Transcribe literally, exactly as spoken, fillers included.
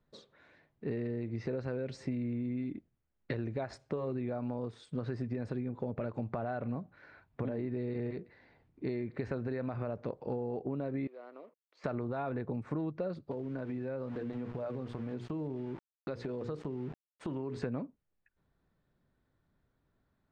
Eh, quisiera saber si el gasto, digamos, no sé si tienes alguien como para comparar, ¿no? Por ahí de eh, qué saldría más barato, o una vida, ¿no? Saludable con frutas, o una vida donde el niño pueda consumir su gaseosa, su, su dulce, ¿no?